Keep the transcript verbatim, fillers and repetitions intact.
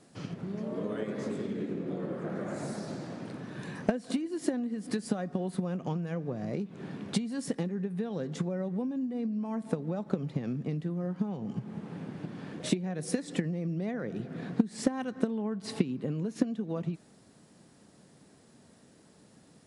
Glory to you, Lord Christ. As Jesus and his disciples went on their way, Jesus entered a village where a woman named Martha welcomed him into her home. She had a sister named Mary who sat at the Lord's feet and listened to what he